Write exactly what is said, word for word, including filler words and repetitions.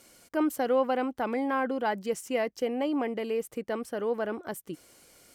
एकं सरोवरं तमिळुनाडु राज्यस्य चेन्नै मण्डले स्थितं सरोवरम् अस्ति।